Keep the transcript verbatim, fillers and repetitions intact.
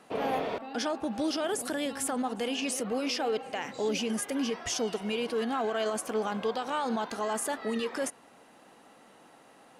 Жалпы бұл жарыс қырық екі салмақ дәрежесі бойынша өтті. Ол жеңістің жетпіс жылдық мерейтойына орайластырылған додаға Алматы қаласы он екі